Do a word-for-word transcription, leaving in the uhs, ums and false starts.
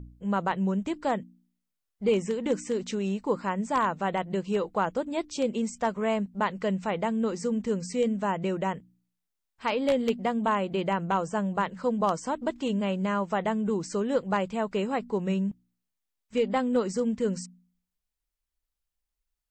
mà bạn muốn tiếp cận. Để giữ được sự chú ý của khán giả và đạt được hiệu quả tốt nhất trên Instagram, bạn cần phải đăng nội dung thường xuyên và đều đặn. Hãy lên lịch đăng bài để đảm bảo rằng bạn không bỏ sót bất kỳ ngày nào và đăng đủ số lượng bài theo kế hoạch của mình. Việc đăng nội dung thường xuyên